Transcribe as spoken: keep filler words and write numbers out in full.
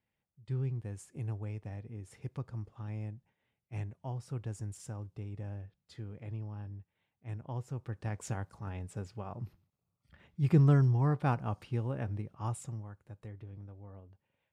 doing this in a way that is HIPAA compliant and also doesn't sell data to anyone and also protects our clients as well. You can learn more about Upheal and the awesome work that they're doing in the world